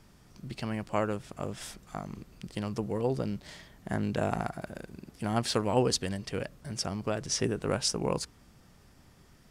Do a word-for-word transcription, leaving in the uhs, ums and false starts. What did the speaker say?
becoming a part of, of um, you know, the world, and and uh, you know, I've sort of always been into it, and so I'm glad to see that the rest of the world's